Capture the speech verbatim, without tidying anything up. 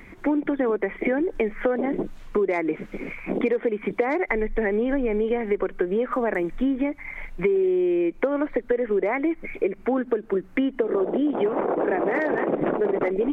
puntos de votación en zonas rurales. Quiero felicitar a nuestros amigos y amigas de Puerto Viejo, Barranquilla, de todos los sectores rurales, El Pulpo, El Pulpito, Rodillo, Ramada, donde también